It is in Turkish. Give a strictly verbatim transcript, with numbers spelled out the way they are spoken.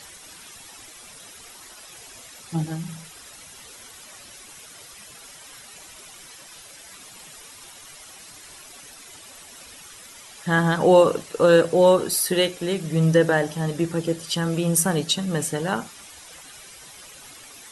Hı hı. Hı hı. O e, o sürekli günde belki hani bir paket içen bir insan için mesela